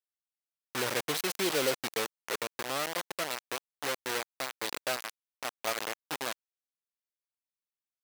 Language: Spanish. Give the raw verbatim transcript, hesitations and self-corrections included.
Los recursos hidrológicos que continuaban rápidamente los ríos Tango y Etana, San Pablo y Blanco.